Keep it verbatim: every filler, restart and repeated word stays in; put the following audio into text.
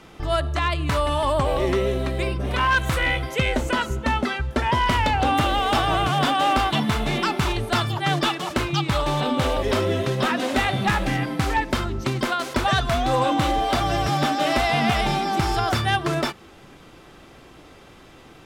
Go die, oh. Because in Jesus' name we pray, oh. In Jesus' name we plead, oh. I beg and pray to Jesus, Lord, oh. In Jesus' name we